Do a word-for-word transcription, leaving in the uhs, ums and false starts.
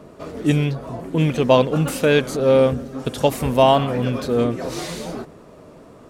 in unmittelbaren Umfeld äh, betroffen waren und äh,